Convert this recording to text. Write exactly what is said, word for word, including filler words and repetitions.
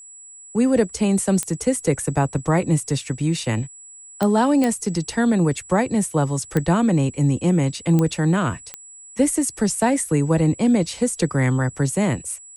We would obtain some statistics about the brightness distribution, allowing us to determine which brightness levels predominate in the image and which are not. This is precisely what an image histogram represents.